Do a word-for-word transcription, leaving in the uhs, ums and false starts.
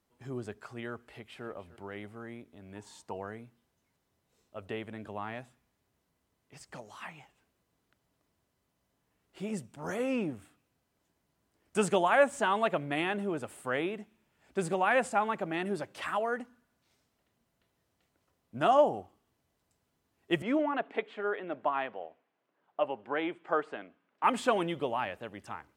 who is a clear picture of bravery in this story of David and Goliath? It's Goliath. He's brave. Does Goliath sound like a man who is afraid? Does Goliath sound like a man who's a coward? No. If you want a picture in the Bible of a brave person, I'm showing you Goliath every time.